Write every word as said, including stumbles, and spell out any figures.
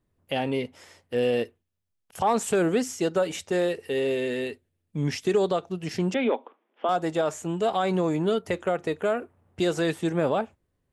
Yani e, fan service ya da işte e, müşteri odaklı düşünce yok. Sadece aslında aynı oyunu tekrar tekrar piyasaya sürme var.